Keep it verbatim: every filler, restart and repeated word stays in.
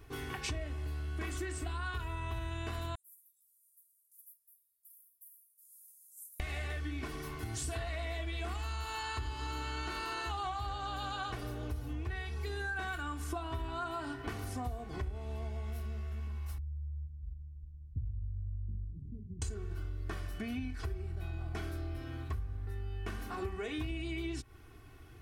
Be cleaner. I'll raise